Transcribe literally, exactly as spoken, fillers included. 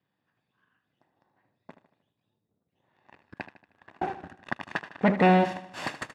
Kitty.